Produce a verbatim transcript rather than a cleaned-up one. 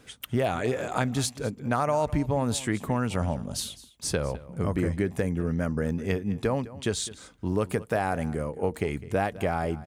Yeah, I'm just, uh, not all people on the street corners are homeless. So it would okay. be a good thing to remember. And, and don't just look at that and go, okay, that guy